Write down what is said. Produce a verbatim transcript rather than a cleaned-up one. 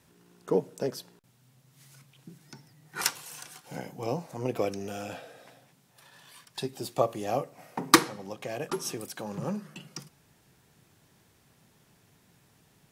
Cool, thanks. All right, well, I'm going to go ahead and uh, take this puppy out, have a look at it, see what's going on.